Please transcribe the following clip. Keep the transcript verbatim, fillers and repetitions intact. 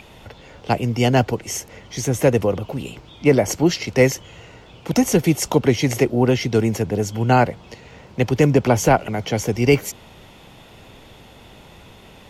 la Indianapolis și să stea de vorbă cu ei. El le-a spus, citez, puteți să fiți copleșiți de ură și dorință de răzbunare. Ne putem deplasa în această direcție.